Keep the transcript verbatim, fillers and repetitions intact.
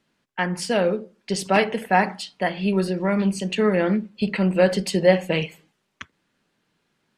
And so, despite the fact that he was a Roman centurion, he converted to their faith.